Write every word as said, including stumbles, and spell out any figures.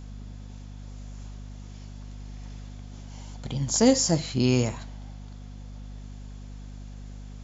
принцесса фея.